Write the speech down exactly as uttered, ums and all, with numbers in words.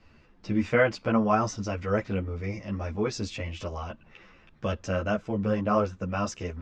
To be fair, it's been a while since I've directed a movie, and my voice has changed a lot, but uh, that four billion dollars that the mouse gave me